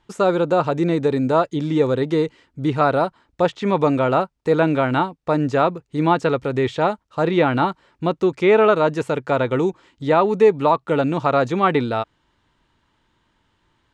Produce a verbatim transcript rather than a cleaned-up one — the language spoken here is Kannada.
ಎರಡು ಸಾವಿರದ ಹದಿನೈದರಿಂದ ಇಲ್ಲಿಯವರೆಗೆ ಬಿಹಾರ, ಪಶ್ಚಿಮ ಬಂಗಾಳ, ತೆಲಂಗಾಣ, ಪಂಜಾಬ್, ಹಿಮಾಚಲ ಪ್ರದೇಶ, ಹರಿಯಾಣ ಮತ್ತು ಕೇರಳ ರಾಜ್ಯ ಸರ್ಕಾರಗಳು ಯಾವುದೇ ಬ್ಲಾಕ್ಗಳನ್ನು ಹರಾಜು ಮಾಡಿಲ್ಲ.